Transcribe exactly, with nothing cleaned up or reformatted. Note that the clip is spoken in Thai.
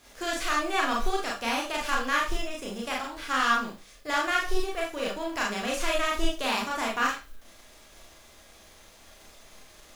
คือฉันเนี่ยมาพูดกับแกให้แกทำหน้าที่ในสิ่งที่แกต้องทำแล้วหน้าที่ที่ไปคุยกับผู้กำกับเนี่ยไม่ใช่หน้าที่แกเข้าใจปะ